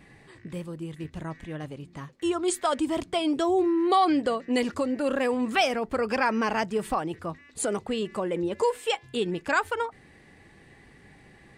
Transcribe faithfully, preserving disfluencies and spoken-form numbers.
Devo dirvi proprio la verità. Io mi sto divertendo un mondo nel condurre un vero programma radiofonico. Sono qui con le mie cuffie, il microfono